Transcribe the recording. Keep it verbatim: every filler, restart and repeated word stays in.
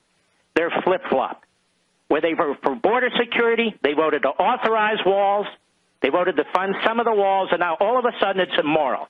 They're flip-flop. Where they voted for border security, they voted to authorize walls. They voted to fund some of the walls, and now all of a sudden it's immoral.